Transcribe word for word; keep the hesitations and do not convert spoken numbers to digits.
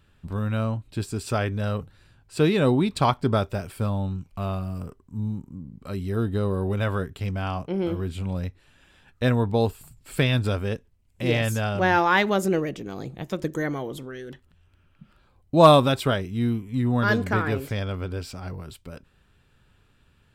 Bruno, just a side note. So, you know, we talked about that film uh, a year ago or whenever it came out mm-hmm. originally, and we're both fans of it. Yes. And um, well, I wasn't originally. I thought the grandma was rude. Well, that's right. You you weren't Unkind. as big a fan of it as I was, but